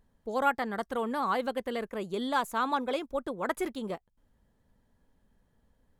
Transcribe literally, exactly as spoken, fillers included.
போராட்டம் நடத்துறோம்னு ஆய்வகத்துல இருக்குற எல்லா சாமான்களையும் போட்டு ஒடச்சிருக்கீங்க.